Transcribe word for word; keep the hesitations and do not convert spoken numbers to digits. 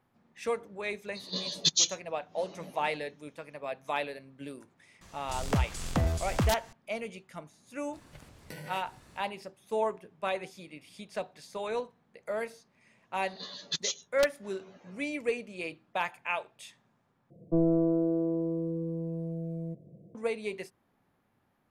Short wavelength means we're talking about ultraviolet, we're talking about violet and blue uh, light. Alright, that energy comes through uh, and it's absorbed by the heat. It heats up the soil, the earth, and the earth will re-radiate back out. Radiate this